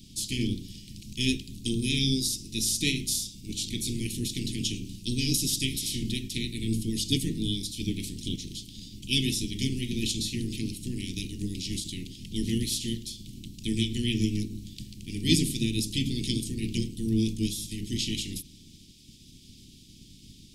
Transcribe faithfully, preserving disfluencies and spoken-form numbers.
scale, it allows the states, which gets in my first contention, allows the states to dictate and enforce different laws to their different cultures. Obviously, the gun regulations here in California that everyone's used to are very strict. They're not very lenient. And the reason for that is people in California don't grow up with the appreciation of